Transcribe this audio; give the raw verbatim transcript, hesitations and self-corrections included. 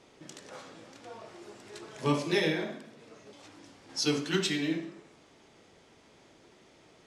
В нея са включени